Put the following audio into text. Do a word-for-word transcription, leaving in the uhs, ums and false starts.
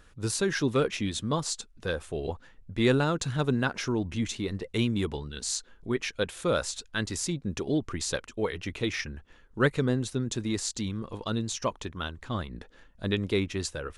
The social virtues must, therefore, be allowed to have a natural beauty and amiableness, which, at first, antecedent to all precept or education, recommends them to the esteem of uninstructed mankind, and engages their affection.